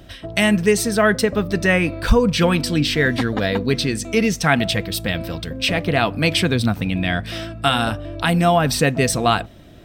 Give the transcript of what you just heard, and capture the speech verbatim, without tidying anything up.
And this is our tip of the day, co-jointly shared your way, which is, it is time to check your spam filter. Check it out. Make sure there's nothing in there. Uh, I know I've said this a lot.